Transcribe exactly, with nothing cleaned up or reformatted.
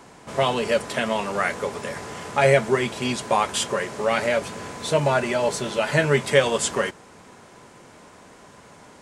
Probably have ten on a rack over there. I have Ray Key's box scraper. I have somebody else's, a Henry Taylor scraper.